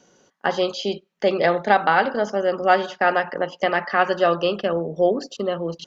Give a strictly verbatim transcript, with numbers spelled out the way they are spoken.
A gente tem, é um trabalho que nós fazemos lá, a gente fica na, fica na casa de alguém, que é o host, né, host